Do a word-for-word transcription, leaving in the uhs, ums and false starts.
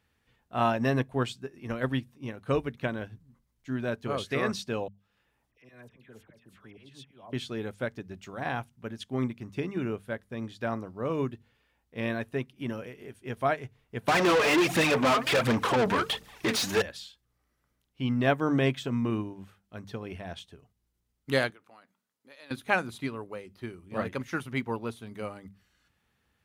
Uh, and then, of course, the, you know, every, you know, COVID kind of drew that to oh, a standstill. Sure. And I think it affected free agency. Obviously, it affected the draft, but it's going to continue to affect things down the road. And I think, you know, if, if I if I know anything about Kevin Colbert, it's this. He never makes a move until he has to. Yeah, good point. And it's kind of the Steeler way, too. You know, right. Like, I'm sure some people are listening going,